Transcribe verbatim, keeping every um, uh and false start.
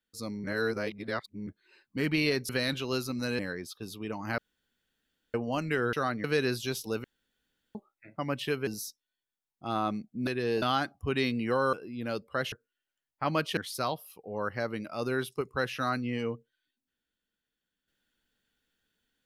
there that you'd have to, maybe it's evangelism that it varies because we don't have. I wonder on your of it is just living. How much of it is um, it is not putting your you know pressure. How much yourself or having others put pressure on you.